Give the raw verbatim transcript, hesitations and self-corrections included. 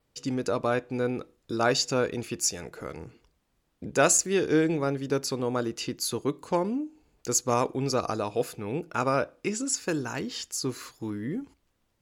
die Mitarbeitenden leichter infizieren können. Dass wir irgendwann wieder zur Normalität zurückkommen, das war unser aller Hoffnung, aber ist es vielleicht zu früh?